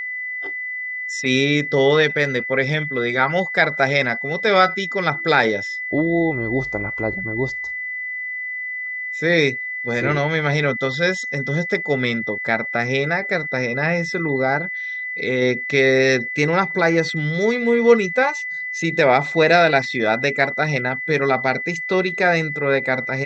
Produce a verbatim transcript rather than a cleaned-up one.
Sí, todo depende. Por ejemplo, digamos Cartagena, ¿cómo te va a ti con las playas? Uh, me gustan las playas, me gusta. Sí, bueno, Sí. no, me imagino. Entonces, entonces te comento, Cartagena, Cartagena es ese lugar eh, que tiene unas playas muy, muy bonitas si te vas fuera de la ciudad de Cartagena, pero la parte histórica dentro de Cartagena